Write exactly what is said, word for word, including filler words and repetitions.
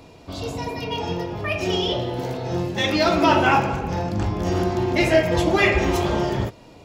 She says they make me look pretty. Then your mother is a twit.